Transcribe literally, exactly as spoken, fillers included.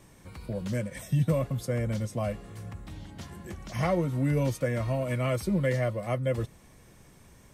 for a minute. You know what I'm saying? And it's like, how is Will staying home? And I assume they have, a, I've never